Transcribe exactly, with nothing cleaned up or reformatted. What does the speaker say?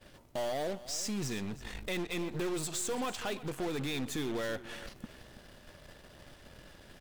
all season. And, and there was so much hype before the game, too, where